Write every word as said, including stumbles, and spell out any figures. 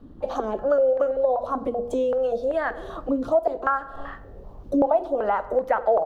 ไอ้พาร์ทมึงมึงมองความเป็นจริงไอ้เหี้ยมึงเข้าใจปะกูไม่ทนแล้วกูจะออก